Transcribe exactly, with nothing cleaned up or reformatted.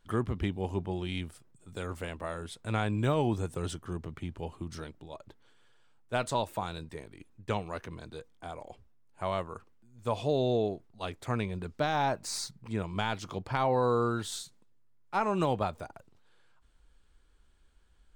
group of people who believe they're vampires, and I know that there's a group of people who drink blood. That's all fine and dandy. Don't recommend it at all. However, the whole like turning into bats, you know, magical powers, I don't know about that.